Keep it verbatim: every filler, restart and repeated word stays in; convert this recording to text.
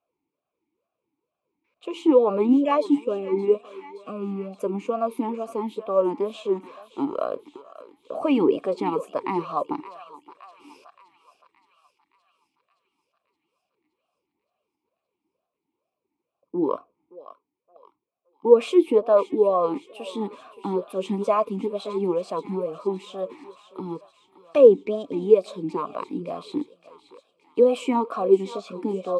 就是我们应该是属于，嗯，怎么说呢？虽然说三十多了，但是呃，会有一个这样子的爱好吧。我我是觉得我就是呃组成家庭，特别是有了小朋友以后是呃被逼一夜成长吧，应该是因为需要考虑的事情更多。